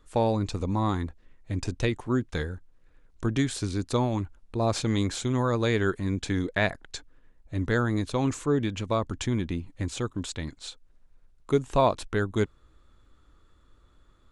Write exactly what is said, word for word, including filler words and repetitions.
fall into the mind and to take root there, produces its own, blossoming sooner or later into act, and bearing its own fruitage of opportunity and circumstance. Good thoughts bear good